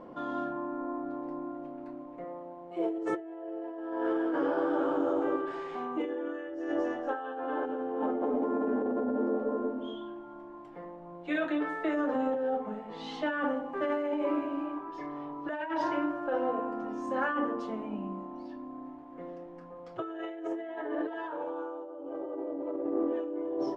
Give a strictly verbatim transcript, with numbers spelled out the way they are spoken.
You can fill it up with shiny things, flashy fur, designer jeans. But is it love?